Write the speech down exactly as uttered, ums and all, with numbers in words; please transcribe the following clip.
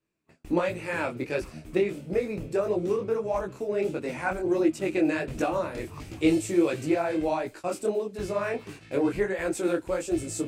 might have, because they've maybe done a little bit of water cooling, but they haven't really taken that dive into a D I Y custom loop design. And we're here to answer their questions and support